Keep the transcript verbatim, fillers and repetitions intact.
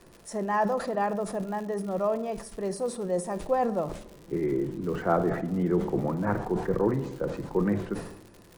Senado, Gerardo Fernández Noroña expresó su desacuerdo. Eh, los ha definido como narcoterroristas y con esto